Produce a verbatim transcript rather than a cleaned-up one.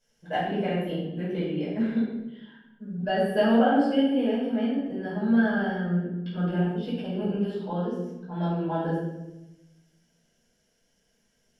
ده اكل كراتين ليترلي. بس هو بقى مشكلة اليابان كمان ان هما ما بيعرفوش يتكلموا انجليش خالص، هما معتز